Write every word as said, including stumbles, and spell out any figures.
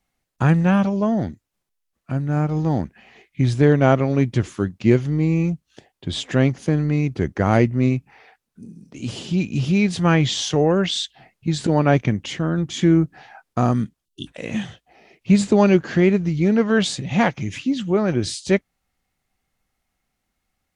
I'm not alone. I'm not alone. He's there not only to forgive me, to strengthen me, to guide me. He he's my source. He's the one I can turn to. Um, he's the one who created the universe. Heck, if he's willing to stick